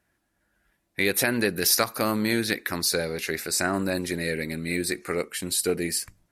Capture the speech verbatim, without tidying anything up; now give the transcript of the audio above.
He attended the Stockholm Music Conservatory for sound engineering and music production studies.